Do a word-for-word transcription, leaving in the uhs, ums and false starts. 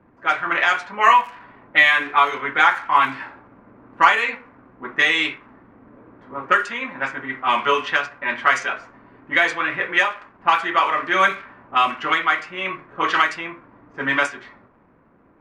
Got Hermit Abs tomorrow, and I will be back on Friday with day thirteen, and that's going to be um, build chest and triceps. If you guys want to hit me up, talk to me about what I'm doing, um, join my team, coach on my team, send me a message.